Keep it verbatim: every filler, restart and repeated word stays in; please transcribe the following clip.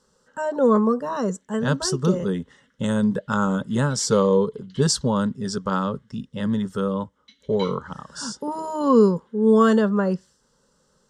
uh, normal guys. I Absolutely. Like it. And uh, yeah, so this one is about the Amityville Horror House. Ooh, one of my